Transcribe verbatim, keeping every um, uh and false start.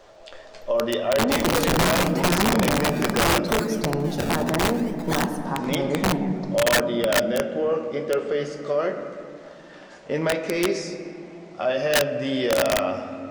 Or the I T exchange other less populated land. Or the uh, network interface card. In my case, I have the uh,